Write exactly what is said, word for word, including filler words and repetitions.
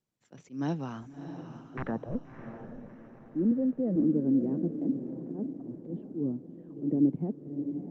was sie mal war. Oder das? Nun sind wir in unserem Jahresendpodcast auf der Spur. Und damit herzlich